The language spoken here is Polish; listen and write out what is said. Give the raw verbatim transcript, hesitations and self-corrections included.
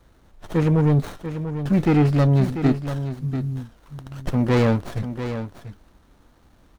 Szczerze mówiąc, szczerze mówiąc, Twitter jest dla mnie zbyt, dla mnie zbyt ciągający, ciągający.